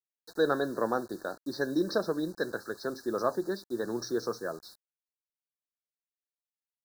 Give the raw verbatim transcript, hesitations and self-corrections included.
és plenament romàntica i s'endinsa sovint en reflexions filosòfiques i denúncies socials.